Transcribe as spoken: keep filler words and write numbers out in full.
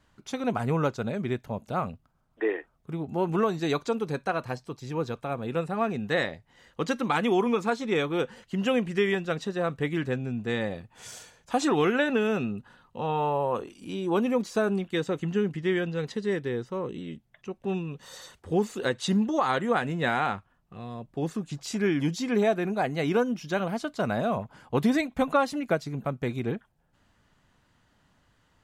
최근에 많이 올랐잖아요. 미래통합당. 네. 그리고 뭐 물론 이제 역전도 됐다가 다시 또 뒤집어졌다가 막 이런 상황인데 어쨌든 많이 오른 건 사실이에요. 그 김종인 비대위원장 체제 한 백 일 됐는데 사실 원래는 어, 이 원희룡 지사님께서 김종인 비대위원장 체제에 대해서 이 조금 보수 아, 진보 아류 아니냐. 어, 보수 기치를 유지를 해야 되는 거 아니냐 이런 주장을 하셨잖아요. 어떻게 평가하십니까? 지금 한 백 일을?